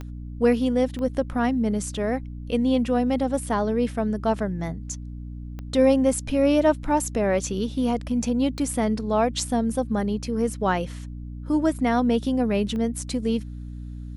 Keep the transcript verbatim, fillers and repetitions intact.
where he lived with the Prime Minister in the enjoyment of a salary from the government. During this period of prosperity, he had continued to send large sums of money to his wife, who was now making arrangements to leave